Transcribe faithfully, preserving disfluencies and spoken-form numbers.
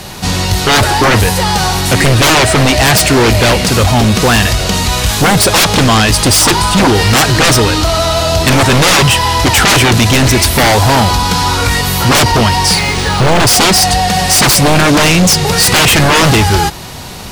Earth orbit, a conveyor from the asteroid belt to the home planet. Routes optimized to sip fuel, not guzzle it. And with a nudge, the treasure begins its fall home. Waypoints, moon assist, cislunar lanes, station rendezvous.